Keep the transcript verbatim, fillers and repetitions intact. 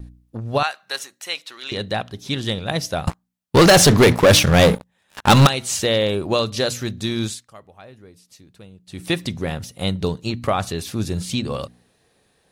what does it take to really adapt the ketogenic lifestyle? Well, that's a great question, right? I might say, well, just reduce carbohydrates to twenty to fifty grams and don't eat processed foods and seed oil.